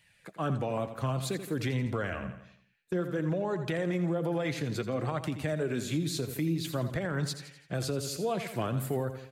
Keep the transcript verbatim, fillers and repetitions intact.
I'm Bob Kopsick for Jane Brown. There have been more damning revelations about Hockey Canada's use of fees from parents as a slush fund for